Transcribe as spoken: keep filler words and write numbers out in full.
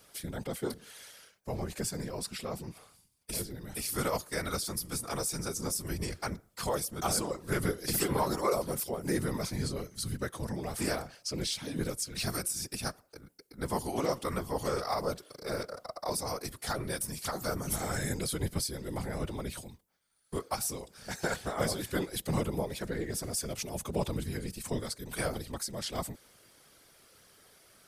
Vielen Dank dafür. Warum habe ich gestern nicht ausgeschlafen? Ich, weiß ich, nicht mehr. Ich würde auch gerne, dass wir uns ein bisschen anders hinsetzen, dass du mich nicht ankeuchst mit. Achso, ich will morgen in Urlaub, mein Freund. Nee, wir machen hier so, so wie bei Corona. Ja. So eine Scheibe dazwischen. Ich habe jetzt, ich habe eine Woche Urlaub, dann eine Woche Arbeit, äh, außer Haus. Ich kann jetzt nicht krank werden, mein Freund. Nein, das wird nicht passieren. Wir machen ja heute mal nicht rum. Ach so. Also ich bin, ich bin heute Morgen, ich habe ja hier gestern das Setup schon aufgebaut, damit wir hier richtig Vollgas geben können, ja. Wenn ich maximal schlafen.